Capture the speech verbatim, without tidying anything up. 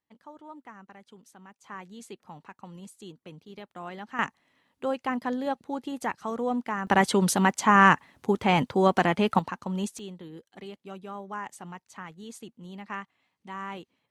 เข้าร่วมการประชุมสมัชชายี่สิบของพรรคคอมมิวนิสต์จีนเป็นที่เรียบร้อยแล้วค่ะโดยการคัดเลือกผู้ที่จะเข้าร่วมการประชุมสมัชชาผู้แทนทั่วประเทศของพรรคคอมมิวนิสต์จีนหรือเรียกย่อๆว่าสมัชชายี่สิบนี้นะคะได้